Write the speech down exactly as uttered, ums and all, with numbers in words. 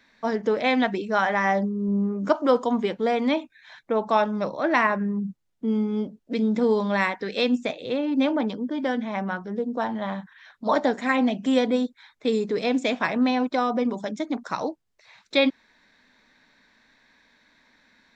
Rồi tụi em là bị gọi là ừm, gấp đôi công việc lên ấy. Rồi còn nữa là ừm, bình thường là tụi em sẽ, nếu mà những cái đơn hàng mà cái liên quan là mỗi tờ khai này kia đi, thì tụi em sẽ phải mail cho bên bộ phận xuất nhập khẩu. Trên